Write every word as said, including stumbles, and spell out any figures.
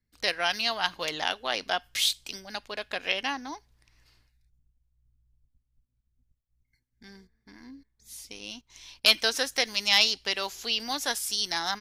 Subterráneo bajo el agua y va psh, en una pura carrera, ¿no? Ujú, sí. Entonces terminé ahí, pero fuimos así, nada